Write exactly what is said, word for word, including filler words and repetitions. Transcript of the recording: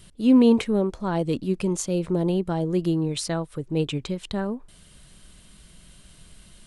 You mean to imply that you can save money by leaguing yourself with Major Tifto?